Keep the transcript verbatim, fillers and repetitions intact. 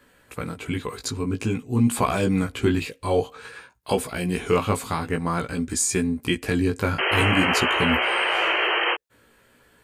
natürlich euch zu vermitteln und vor allem natürlich auch auf eine Hörerfrage mal ein bisschen detaillierter eingehen zu können.